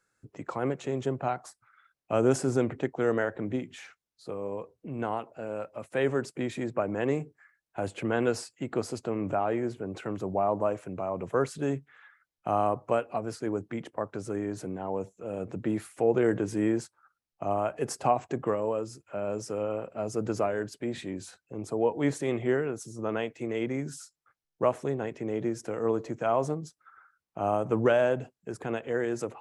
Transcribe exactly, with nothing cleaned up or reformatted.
the climate change impacts. Uh, this is in particular American beach. So not a, a favored species by many, has tremendous ecosystem values in terms of wildlife and biodiversity. Uh, but obviously with beach bark disease and now with uh, the beef foliar disease, uh, it's tough to grow as, as, a, as a desired species. And so what we've seen here, this is the nineteen eighties, roughly nineteen eighties to early two thousands. Uh, the red is kind of areas of